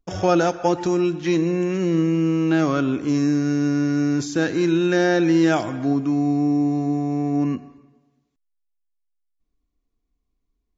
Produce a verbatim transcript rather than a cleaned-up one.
خَلَقْتُ الْجِنَّ وَالْإِنسَ إِلَّا لِيَعْبُدُونِ